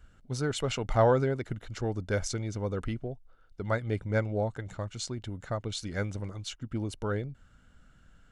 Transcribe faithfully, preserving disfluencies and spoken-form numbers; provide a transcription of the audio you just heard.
Was there a special power there that could control the destinies of other people, that might make men walk unconsciously to accomplish the ends of an unscrupulous brain?